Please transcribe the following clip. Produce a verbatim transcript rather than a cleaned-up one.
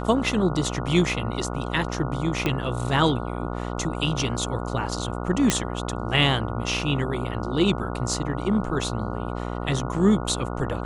Functional distribution is the attribution of value to agents or classes of producers, to land, machinery, and labor considered impersonally as groups of production.